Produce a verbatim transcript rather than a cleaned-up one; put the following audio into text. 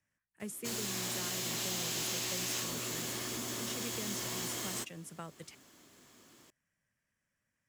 I see the anxiety build as her face flushes, and she begins to ask questions about the